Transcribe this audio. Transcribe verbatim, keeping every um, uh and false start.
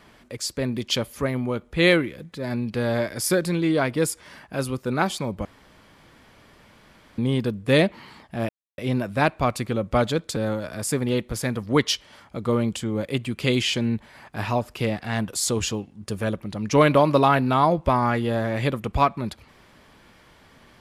expenditure framework period. And uh, certainly, I guess, as with the national budget needed there, uh, in that particular budget, uh, seventy-eight percent of which are going to uh, education, uh, healthcare and social development. I'm joined on the line now by uh, Head of Department